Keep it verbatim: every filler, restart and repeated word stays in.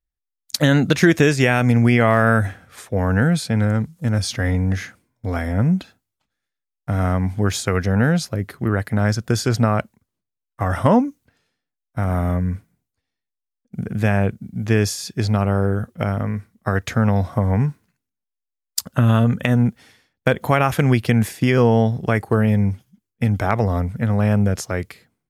And the truth is, yeah, I mean, we are foreigners in a in a strange land. Um, we're sojourners. Like, we recognize that this is not our home. Um, that this is not our um, our eternal home. Um, and that quite often we can feel like we're in in Babylon, in a land that's like